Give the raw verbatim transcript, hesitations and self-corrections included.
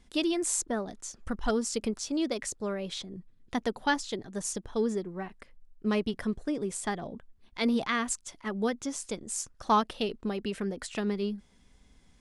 Gideon Spilett proposed to continue the exploration, that the question of the supposed wreck might be completely settled, and he asked at what distance Claw Cape might be from the extremity.